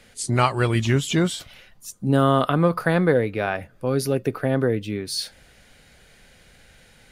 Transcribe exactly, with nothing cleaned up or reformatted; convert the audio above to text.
It's not really juice juice? It's, no, I'm a cranberry guy. I've always liked the cranberry juice.